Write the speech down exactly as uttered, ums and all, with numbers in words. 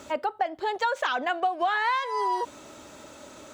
แต่ก็เป็นเพื่อนเจ้าสาว นัมเบอร์ วัน